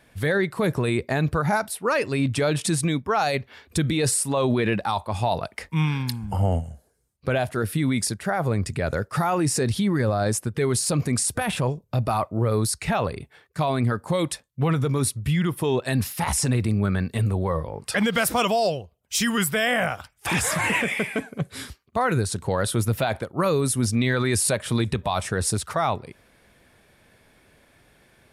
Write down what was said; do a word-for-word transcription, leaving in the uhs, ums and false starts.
very quickly, and perhaps rightly, judged his new bride to be a slow-witted alcoholic. Mm. Oh. But after a few weeks of traveling together, Crowley said he realized that there was something special about Rose Kelly, calling her, quote, one of the most beautiful and fascinating women in the world. And the best part of all, she was there. Fascinating. Part of this, of course, was the fact that Rose was nearly as sexually debaucherous as Crowley.